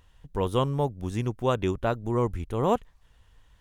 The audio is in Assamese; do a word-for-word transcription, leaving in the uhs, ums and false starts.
প্ৰজন্মক বুজি নোপোৱা দেউতাকবোৰৰ ভিতৰত